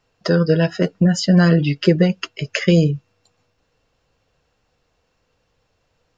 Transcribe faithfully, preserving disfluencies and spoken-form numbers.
de la Fête nationale du Québec est créé.